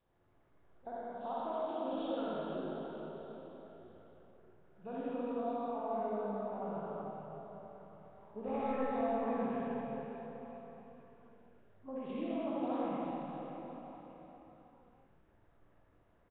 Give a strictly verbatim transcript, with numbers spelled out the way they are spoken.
ಸಾಕಷ್ಟು ದೇಶಗಳಲ್ಲಿ ದಲಿತರನ್ನ ಅವಹೇಳನವನ್ನು ಮಾಡಲಾಗುತ್ತೆ. ಉದಾಹರಣೆಗೆ ನಾವು ನೋಡಿದರೆ ನೋಡಿ, ಹೀರಮ್ಮ ತಾಯಿ